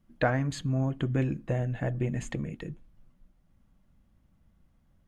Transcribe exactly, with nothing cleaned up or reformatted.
times more to build than had been estimated.